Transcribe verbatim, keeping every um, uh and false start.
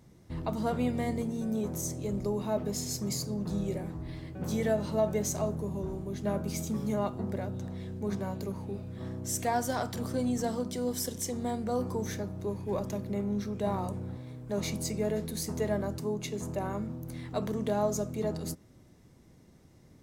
A v hlavě mé není nic, jen dlouhá bez smyslů díra. Díra v hlavě z alkoholu, možná bych s tím měla ubrat, možná trochu. Zkáza a truchlení zahltilo v srdci mém velkou však plochu a tak nemůžu dál. Další cigaretu si teda na tvou čest dám a budu dál zapírat ostatní.